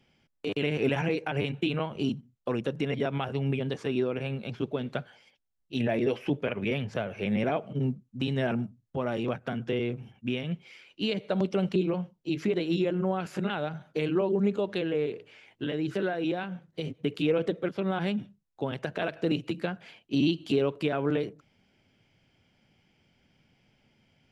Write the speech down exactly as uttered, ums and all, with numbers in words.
Él es, él es arge- argentino y ahorita tiene ya más de un millón de seguidores en, en su cuenta y le ha ido súper bien, o sea, genera un dinero por ahí bastante bien y está muy tranquilo y fíjate, y él no hace nada, él lo único que le, le dice a la I A, este, quiero este personaje con estas características y quiero que hable